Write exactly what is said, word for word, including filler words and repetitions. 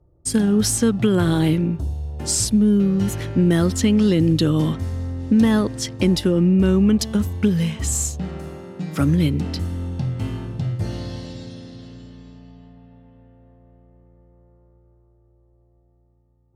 So sublime, smooth, melting Lindor, melt into a moment of bliss. From Lindt.